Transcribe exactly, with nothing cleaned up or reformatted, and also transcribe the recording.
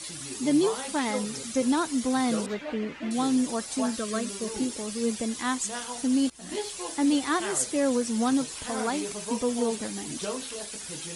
The new friend did not blend with the one or two delightful people who had been asked to meet her, and the atmosphere was one of polite bewilderment.